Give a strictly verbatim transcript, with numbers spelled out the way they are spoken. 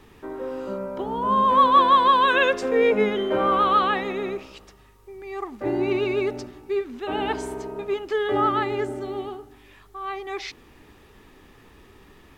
Bald vielleicht mir weht wie Westwind leise eine St-